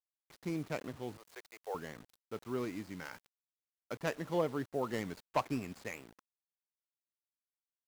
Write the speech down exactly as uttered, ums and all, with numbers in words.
sixteen technicals in sixty-four games. That's really easy math. A technical every four game is fucking insane.